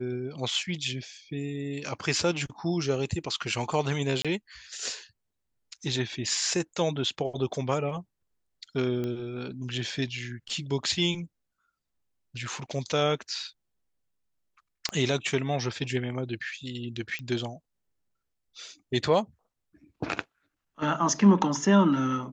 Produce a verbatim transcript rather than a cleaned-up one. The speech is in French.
Heu, ensuite j'ai fait après ça du coup, j'ai arrêté parce que j'ai encore déménagé et j'ai fait sept ans de sport de combat là. Heu, donc j'ai fait du kickboxing, du full contact et là actuellement je fais du M M A depuis depuis deux ans. Et toi? Euh, en ce qui me concerne, euh,